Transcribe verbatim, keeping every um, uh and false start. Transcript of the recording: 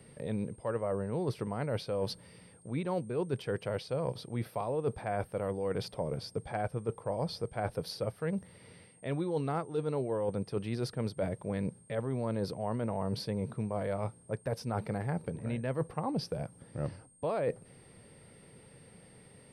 And part of our renewal is to remind ourselves, we don't build the church ourselves. We follow the path that our Lord has taught us, the path of the cross, the path of suffering. And we will not live in a world until Jesus comes back when everyone is arm in arm singing Kumbaya. Like, that's not going to happen. Right. And he never promised that. Yep. But